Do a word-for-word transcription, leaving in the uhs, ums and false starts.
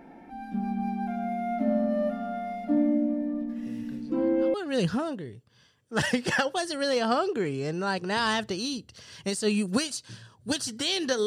I wasn't really hungry. Like, I wasn't really hungry. And like, now I have to eat. And so you, which, which then the